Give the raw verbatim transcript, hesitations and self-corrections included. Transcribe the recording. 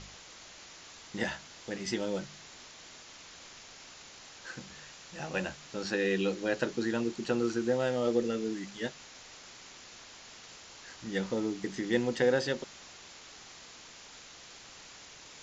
Ya, buenísimo, igual. Ya, buena. Entonces lo, voy a estar cocinando escuchando ese tema y me voy a acordar de ti. Ya, ya, juego, que estés bien, muchas gracias.